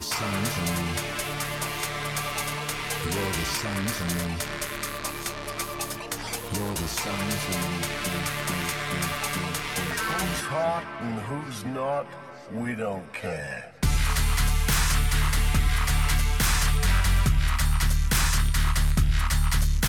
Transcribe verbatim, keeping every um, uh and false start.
sun to me. You're the sun to me. You're the sun to me. Who's hot and who's not, we don't care.